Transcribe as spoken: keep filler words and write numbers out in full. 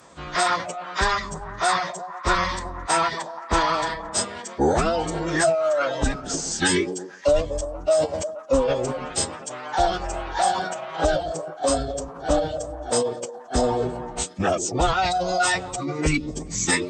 Roll your hips, say oh, oh, oh. Now smile like me, say